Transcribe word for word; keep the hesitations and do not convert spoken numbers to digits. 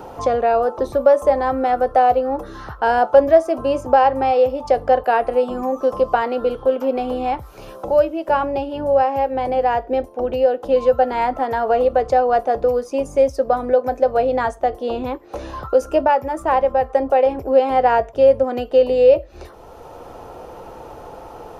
चल रहा हो। तो सुबह से ना मैं बता रही हूँ पंद्रह से बीस बार मैं यही चक्कर काट रही हूँ, क्योंकि पानी बिल्कुल भी नहीं है, कोई भी काम नहीं हुआ है। मैंने रात में पूरी और खीर जो बनाया था ना वही बचा हुआ था, तो उसी से सुबह हम लोग मतलब वही नाश्ता किए हैं। उसके बाद ना सारे बर्तन पड़े हुए हैं रात के धोने के लिए।